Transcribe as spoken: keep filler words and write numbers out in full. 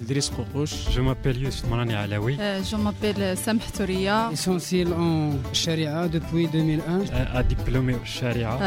Idriss Qoukouch. Je m'appelle Youssef Marani Alaoui. Euh, je m'appelle Samh Touria. Essentiel en Sharia depuis deux mille un. Un diplômé au Sharia.